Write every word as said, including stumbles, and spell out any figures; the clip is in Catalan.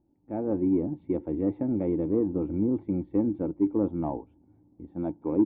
Cada dia s'hi afegeixen gairebé dos mil cinc-cents articles nous i se n'actualitzen